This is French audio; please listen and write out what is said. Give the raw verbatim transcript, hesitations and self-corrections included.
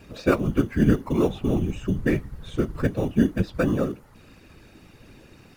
Observe depuis le commencement du souper ce prétendu Espagnol.